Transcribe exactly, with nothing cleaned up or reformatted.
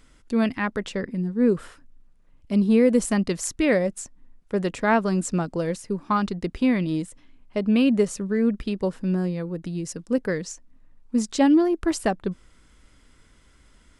through an aperture in the roof. And here the scent of spirits, for the traveling smugglers who haunted the Pyrenees had made this rude people familiar with the use of liquors, was generally perceptible.